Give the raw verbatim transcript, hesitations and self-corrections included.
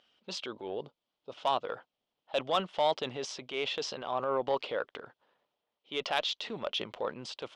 Mister Gould, the father, had one fault in his sagacious and honorable character. He attached too much importance to